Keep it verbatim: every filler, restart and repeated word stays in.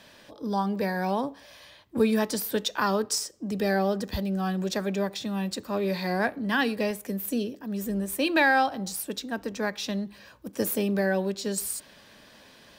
long barrel where you had to switch out the barrel depending on whichever direction you wanted to color your hair. Now you guys can see I'm using the same barrel and just switching out the direction with the same barrel, which is